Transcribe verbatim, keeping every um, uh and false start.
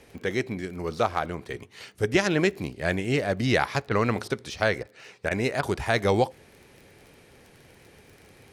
منتجات نوزعها عليهم تاني. فدي علمتني يعني ايه ابيع حتى لو انا ما كسبتش حاجه، يعني ايه اخد حاجه وقت